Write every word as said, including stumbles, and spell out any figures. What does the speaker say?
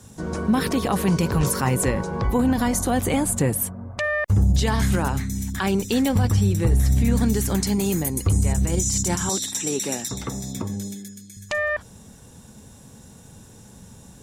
Mach dich auf Entdeckungsreise. Wohin reist du als erstes? Jafra, ein innovatives, führendes Unternehmen in der Welt der Hautpflege.